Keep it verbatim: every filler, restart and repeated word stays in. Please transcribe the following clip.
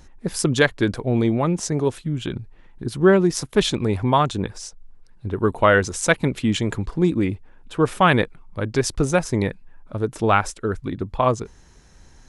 If subjected to only one single fusion, it is rarely sufficiently homogeneous, and it requires a second fusion completely to refine it by dispossessing it of its last earthly deposit.